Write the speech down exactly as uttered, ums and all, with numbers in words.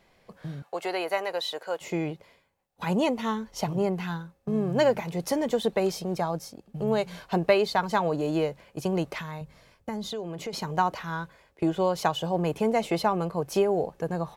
嗯，我觉得也在那个时刻去怀念他，想念他，嗯，那个感觉真的就是悲心交集，因为很悲伤，像我爷爷已经离开，但是我们却想到他，比如说小时候每天在学校门口接我的那个